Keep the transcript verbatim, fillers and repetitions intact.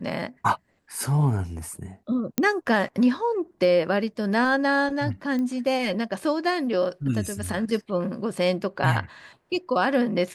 ね。あ、そうなんですね。うん、なんか日本って割となあなあなはい。感じで、なんか相談料、例そうですね。えばさんじゅっぷんごせんえんとかえ。結構あるんです